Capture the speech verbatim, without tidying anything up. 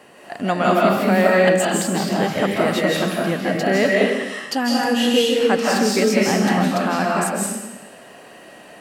Nochmal auf jeden Fall alles Gute nachträglich. Ich habe dir ja schon gratuliert, Nathalie. Dankeschön. Hattest du gestern einen tollen Tag?